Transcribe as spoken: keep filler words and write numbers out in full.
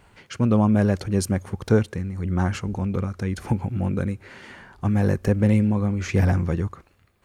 És mondom amellett, hogy ez meg fog történni, hogy mások gondolatait fogom mondani, amellett ebben én magam is jelen vagyok.